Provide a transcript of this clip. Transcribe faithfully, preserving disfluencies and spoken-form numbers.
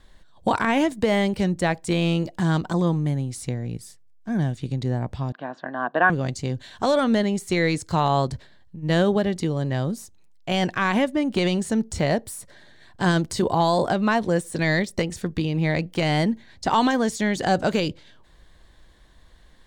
Well, I have been conducting um, a little mini series. I don't know if you can do that on a podcast or not, but I'm going to. A little mini series called Know What a Doula Knows. And I have been giving some tips um, to all of my listeners. Thanks for being here again. To all my listeners of, okay,